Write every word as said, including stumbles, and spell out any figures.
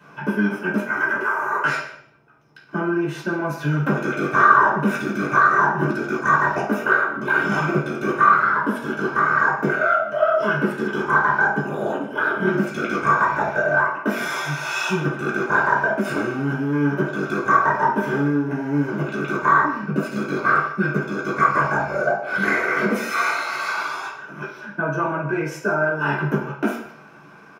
Unleash the monster. Now drum and bass style like